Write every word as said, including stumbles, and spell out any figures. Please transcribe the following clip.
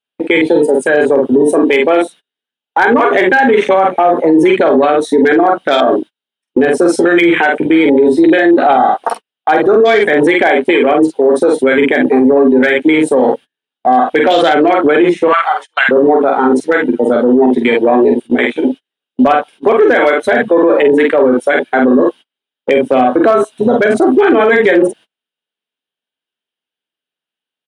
applications such as or do some papers. I'm not entirely sure how N Z C A works. You may not uh, necessarily have to be in New Zealand. Uh, I don't know if N Z C A actually runs courses where you can enroll directly. So, uh, because I'm not very sure, I don't want to answer it because I don't want to give wrong information. But go to their website, go to N Z C A website, have a look. If uh, because to the best of my knowledge, N Z C A